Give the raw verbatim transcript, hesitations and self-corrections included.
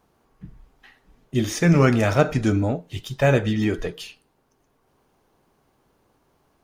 Il s'éloigna rapidement et quitta la bibliothèque.